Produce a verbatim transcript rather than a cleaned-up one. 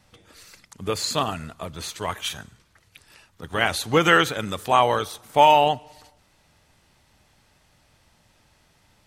the son of destruction. The grass withers and the flowers fall,